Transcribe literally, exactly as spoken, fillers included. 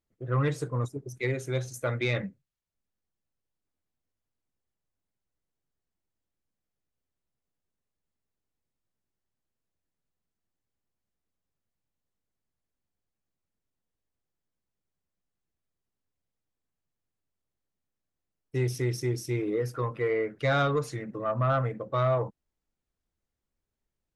reunirse con los seres queridos y ver si están bien. Sí, sí, sí, sí, es como que, ¿qué hago si mi mamá, mi papá o